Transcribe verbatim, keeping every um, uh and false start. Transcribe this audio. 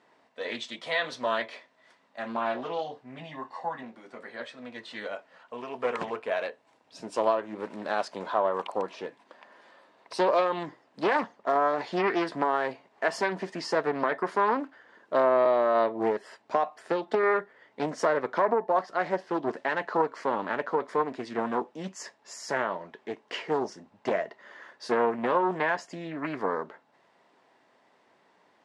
the H D Cams mic, and my little mini recording booth over here. Actually, let me get you a, a little better look at it, since a lot of you have been asking how I record shit. So, um, yeah, uh, here is my S M fifty-seven microphone, uh, with pop filter, inside of a cardboard box I have filled with anechoic foam. Anechoic foam, in case you don't know, eats sound. It kills it dead. So, no nasty reverb.